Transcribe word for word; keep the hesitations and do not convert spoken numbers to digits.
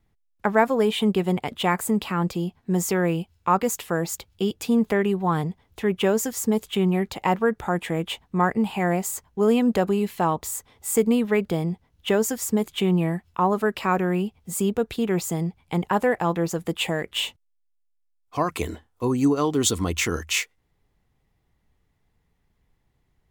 A revelation given at Jackson County, Missouri, August first, eighteen thirty-one, through Joseph Smith Junior to Edward Partridge, Martin Harris, William W. Phelps, Sidney Rigdon, Joseph Smith Junior, Oliver Cowdery, Ziba Peterson, and other elders of the church. Hearken, O you elders of my church.